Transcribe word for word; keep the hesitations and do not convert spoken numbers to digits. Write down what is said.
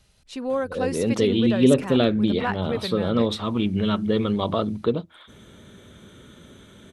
She wore a انت close-fitting اللي widow's يجيلك cap تلعب with a بيه. black احنا ribbon اصلا انا round it. واصحابي اللي بنلعب دايما مع بعض وكده